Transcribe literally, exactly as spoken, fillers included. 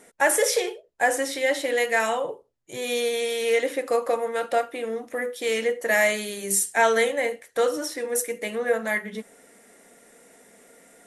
Assisti, assisti, achei legal. E ele ficou como meu top um porque ele traz, além, né, que todos os filmes que tem o Leonardo